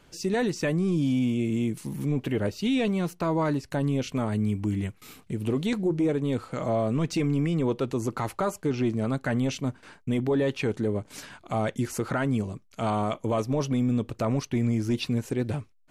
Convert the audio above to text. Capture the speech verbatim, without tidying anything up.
Селялись они и внутри России они оставались, конечно, они были и в других губерниях, но, тем не менее, вот эта закавказская жизнь, она, конечно, наиболее отчетливо их сохранила. Возможно, именно потому, что иноязычная среда.